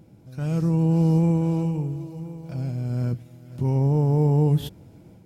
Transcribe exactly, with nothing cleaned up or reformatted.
karo